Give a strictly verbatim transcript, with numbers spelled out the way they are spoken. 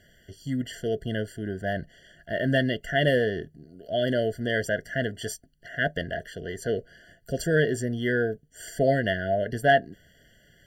a huge Filipino food event. And then it kind of, all I know from there is that it kind of just happened, actually. So Cultura is in year four now. Does that